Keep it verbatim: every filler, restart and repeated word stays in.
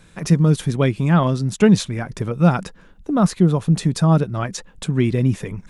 Active most of his waking hours, and strenuously active at that, the masker is often too tired at night to read anything,